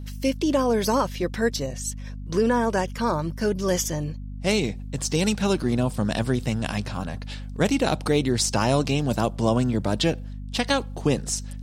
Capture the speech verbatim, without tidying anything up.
fifty dollars off your purchase. Blue Nile dot com, code LISTEN. Hey, it's Danny Pellegrino from Everything Iconic. Ready to upgrade your style game without blowing your budget? Check out Quince.